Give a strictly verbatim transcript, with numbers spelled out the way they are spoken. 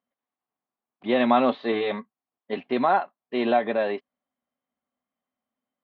Bien, hermanos, eh, el tema del agradecimiento